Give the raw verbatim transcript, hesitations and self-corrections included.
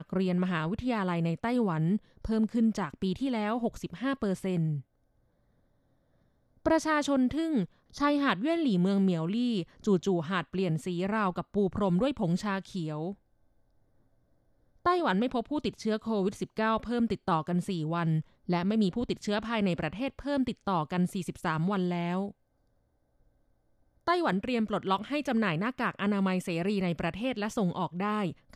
เรียนมหาวิทยาลัยในไต้หวันเพิ่มขึ้นจากปีที่แล้ว หกสิบห้าเปอร์เซ็นต์ ประชาชนทึ่งชายหาดเวียนหลี่เมืองเหมียวลี่จู่ๆหาดเปลี่ยนสีราวกับปูพรมด้วยผงชาเขียวไต้หวันไม่พบผู้ติดเชื้อโควิด สิบเก้า เพิ่มติดต่อกันสี่วันและไม่มีผู้ติดเชื้อภายในประเทศเพิ่มติดต่อกันสี่สิบสามวันแล้วไต้หวันเตรียมปลดล็อกให้จำหน่ายหน้ากากอนามัยเสรีในประเทศและส่งออกได้